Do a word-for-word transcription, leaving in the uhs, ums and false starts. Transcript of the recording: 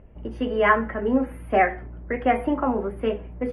e te guiar no caminho certo. Porque assim como você, eu